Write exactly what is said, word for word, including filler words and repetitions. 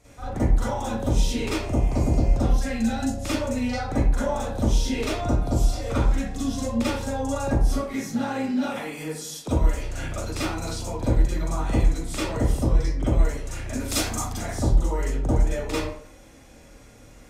I've been going through shit. Don't say nothing to me, I've been going through shit. I've been through so much that what I took is not enough. Hey, here's a story about the time that I smoked everything in my inventory for the glory and the fact my past is gory. The boy that will